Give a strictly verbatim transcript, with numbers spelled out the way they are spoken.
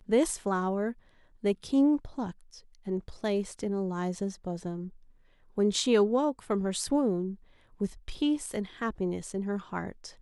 This flower the king plucked and placed in Eliza's bosom. When she awoke from her swoon, with peace and happiness in her heart,